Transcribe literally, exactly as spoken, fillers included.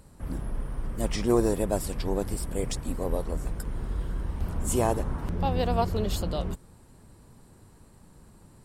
Znači, ljude treba sačuvati i sprečiti njihov odlazak. Zijada? Pa vjerovatno ništa dobro.